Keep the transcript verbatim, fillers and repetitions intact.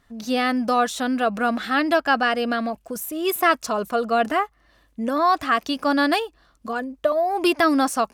ज्ञान, दर्शन र ब्रह्माण्डका बारेमा म खुसीसाथ छलफल गर्दा नथाकिकन नै घन्टौँ बिताउन सक्छु।